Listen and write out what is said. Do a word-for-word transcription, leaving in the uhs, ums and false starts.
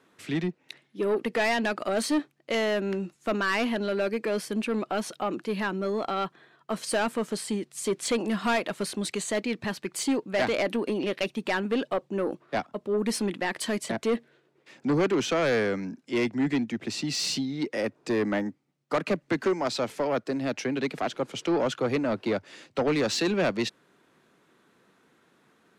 flittig? Jo, det gør jeg nok også. Øhm, for mig handler Lucky Girl Syndrome også om det her med at, at sørge for at få se, se tingene højt, og få måske sat i et perspektiv, hvad ja. det er, du egentlig rigtig gerne vil opnå, ja. og bruge det som et værktøj til ja. det. Nu hørte du så øh, Erik Myggen du Plessis sige, at øh, man godt kan bekymre sig for, at den her trend, og det kan faktisk godt forstå, også går hen og giver dårligere selvværd, hvis